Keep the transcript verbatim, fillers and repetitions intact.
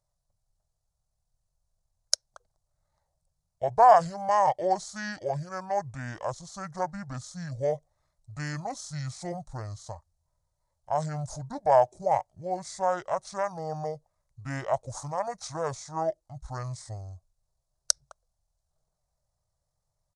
Ɔbaahema a ɔresi ɔhene no de asesegya bi besii hɔ, de no sii so mprɛnsa. Ahemfo du baako a wɔresuae akyerɛ no no de akofena no kyerɛɛ soro mprɛnson.